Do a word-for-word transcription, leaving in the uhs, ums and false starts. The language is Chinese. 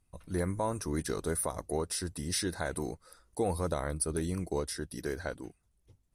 联邦主义者对法国持敌视态度，共和党人则对英国持敌对态度。